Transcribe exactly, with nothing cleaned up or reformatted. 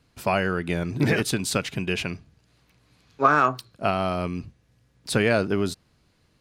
fire again. Yeah. It's in such condition. Wow. Um, so yeah, there was